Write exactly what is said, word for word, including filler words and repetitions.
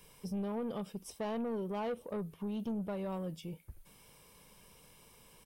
Little is known of its family life or breeding biology.